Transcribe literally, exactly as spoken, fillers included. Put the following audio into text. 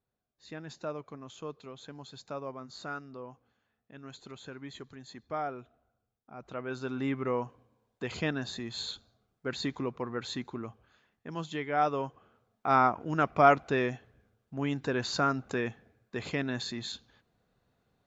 Si han estado con nosotros, hemos estado avanzando en nuestro servicio principal a través del libro de Génesis, versículo por versículo. Hemos llegado a una parte muy interesante de Génesis.